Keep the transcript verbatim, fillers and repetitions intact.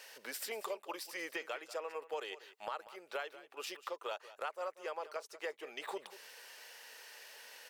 বিশৃঙ্খল পরিস্থিতিতে গাড়ি চালানোর পরে মার্কিন ড্রাইভিং প্রশিক্ষকরা রাতারাতি আমার কাছ থেকে একজন নিখুঁত